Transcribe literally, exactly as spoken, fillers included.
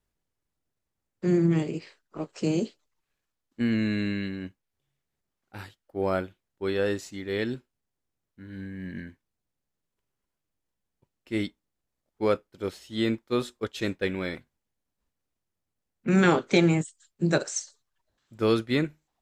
Mm, me dijo, ok. Mm, ay, ¿cuál? Voy a decir él. Mm, ok, cuatrocientos ochenta y nueve. No, tienes dos. ¿Dos bien?